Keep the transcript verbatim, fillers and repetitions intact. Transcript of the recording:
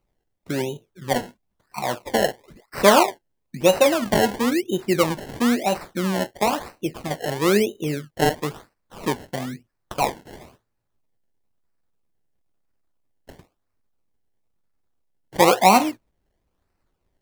play them. Okay, so the celebrity, if you don't see us in your course, it's not a really ill-purpose system solver. For n,